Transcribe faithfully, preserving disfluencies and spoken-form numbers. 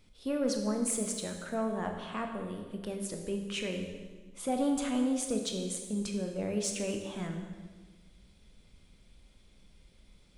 Here was one sister curled up happily against a big tree, setting tiny stitches into a very straight hem.